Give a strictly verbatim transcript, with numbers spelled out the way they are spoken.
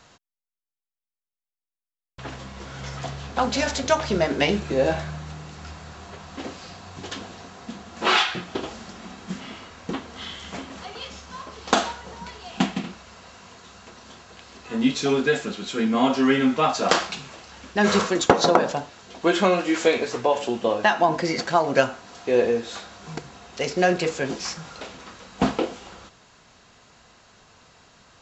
Oh, do you have to document me? Yeah. Can you tell the difference between margarine and butter? No difference whatsoever. Which one do you think is the bottle though? That one, because it's colder. Yeah, it is. There's no difference.